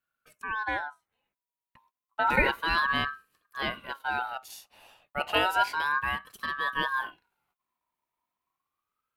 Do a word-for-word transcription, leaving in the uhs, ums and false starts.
The transition